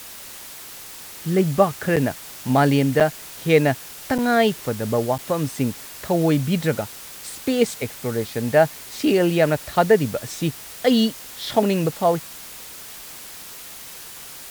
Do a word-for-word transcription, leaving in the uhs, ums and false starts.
ꯂꯩꯕꯥꯛ ꯈꯔꯅ ꯃꯥꯂꯦꯝꯗ ꯍꯦꯟꯅ ꯇꯉꯥꯏꯐꯗꯕ ꯋꯥꯐꯝꯁꯤꯡ ꯊꯑꯣꯏꯕꯤꯗ꯭ꯔꯒ ꯁ꯭ꯄꯦꯁ ꯑꯦꯛꯁꯄ꯭ꯂꯣꯔꯦꯁꯟꯗ ꯁꯦꯜ ꯌꯥꯝꯅ ꯊꯥꯗꯔꯤꯕ ꯑꯁꯤ ꯑꯩ ꯁꯥꯎꯅꯤꯡꯕ ꯐꯥꯎꯏ꯫